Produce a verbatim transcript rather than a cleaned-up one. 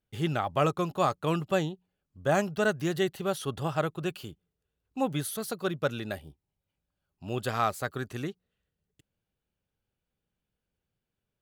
ଏହି ନାବାଳକଙ୍କ ଆକାଉଣ୍ଟ ପାଇଁ ବ୍ୟାଙ୍କ ଦ୍ୱାରା ଦିଆଯାଇଥିବା ସୁଧ ହାରକୁ ଦେଖି ମୁଁ ବିଶ୍ୱାସ କରିପାରିଲି ନାହିଁ। ମୁଁ ଯାହା ଆଶା କରିଥିଲି,